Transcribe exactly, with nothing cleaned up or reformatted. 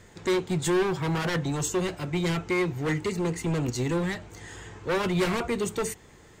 कि जो हमारा डियोसो है अभी यहाँ पे वोल्टेज मैक्सिमम जीरो है और यहाँ पे दोस्तों